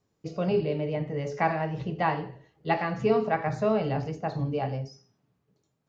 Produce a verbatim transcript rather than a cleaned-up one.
Disponible mediante descarga digital, la canción fracasó en las listas mundiales.